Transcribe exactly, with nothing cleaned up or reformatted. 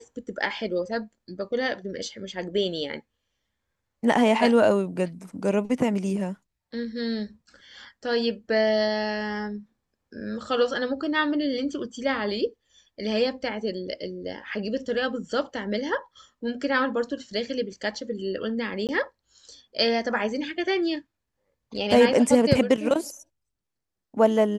بتبقى حلوة، وساعات باكلها بتبقى مش مش عاجباني يعني. لا هي حلوة قوي بجد، جربي تعمليها. مهم. طيب آه، م، خلاص انا ممكن اعمل اللي انتي قلتيلي عليه، اللي هي بتاعت ال... ال... هجيب الطريقة بالظبط اعملها. وممكن اعمل برضو الفراخ اللي بالكاتشب اللي قلنا عليها. آه طب عايزين حاجة تانية؟ يعني انا طيب عايزة انت احط بتحبي برضو. الرز ولا